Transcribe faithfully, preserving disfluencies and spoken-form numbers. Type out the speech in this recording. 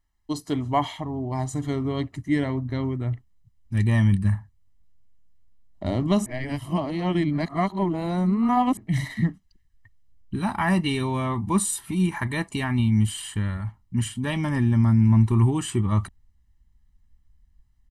وسط البحر وهسافر دول كتيرة والجو ده. ده جامد ده. آه، بس يعني خياري هناك عقب لأن بس. لا عادي، هو بص في حاجات يعني مش مش دايما اللي ما منطلهوش يبقى